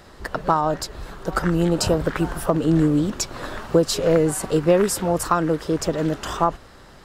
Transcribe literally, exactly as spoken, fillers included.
about the community of the people from Inuit, which is a very small town located in the top